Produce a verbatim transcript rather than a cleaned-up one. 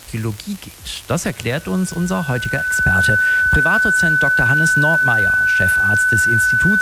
Psychologie geht. Das erklärt uns unser heutiger Experte, Privatdozent Doktor Hannes Nordmeier, Chefarzt des Instituts